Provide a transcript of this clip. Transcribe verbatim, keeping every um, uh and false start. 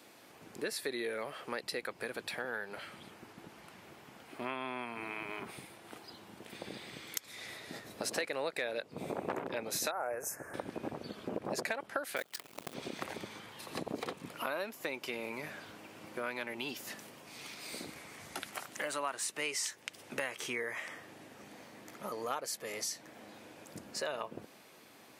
This video might take a bit of a turn. Hmm. I was taking a look at it, and the size is kind of perfect. I'm thinking going underneath. There's a lot of space back here. A lot of space. So,